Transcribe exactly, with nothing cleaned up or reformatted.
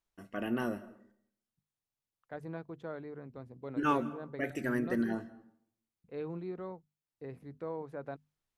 para nada. Casi no he escuchado el libro entonces. Bueno, te doy una No, pequeña prácticamente sinopsis. nada. Es un libro escrito, o sea,